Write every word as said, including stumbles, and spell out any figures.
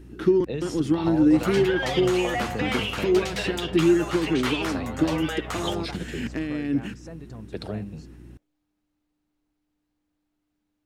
Coolant was run into the heater core, flush out the heater core, it was all gunked up, and